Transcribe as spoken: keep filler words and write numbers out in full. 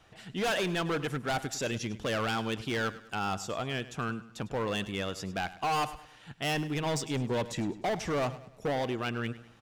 You got a number of different graphics settings you can play around with here. Uh, so I'm going to turn temporal anti-aliasing back off. And we can also even go up to ultra quality rendering.